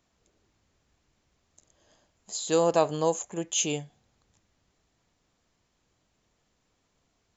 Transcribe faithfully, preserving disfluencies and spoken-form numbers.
все равно включи